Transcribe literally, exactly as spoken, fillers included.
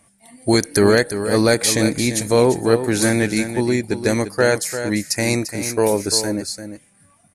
With direct election, each vote represented equally, the Democrats retained control of the Senate.